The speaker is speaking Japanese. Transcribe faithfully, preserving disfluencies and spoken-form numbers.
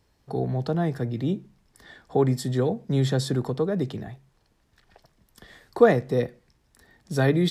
を持たない限り、法律上入社することができない。加えて、在留